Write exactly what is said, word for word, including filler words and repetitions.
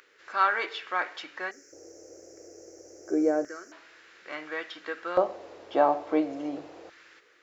Karaage fried chicken, gyudon, and vegetable jalfrezi.